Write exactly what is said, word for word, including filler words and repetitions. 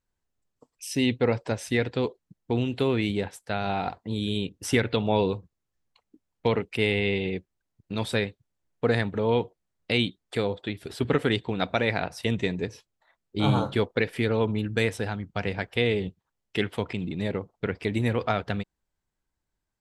Sí, pero hasta cierto punto y hasta y cierto modo, porque, no sé, por ejemplo, hey, yo estoy f- súper feliz con una pareja, ¿sí entiendes? Y Ajá. yo prefiero mil veces a mi pareja que, que el fucking dinero, pero es que el dinero ah, también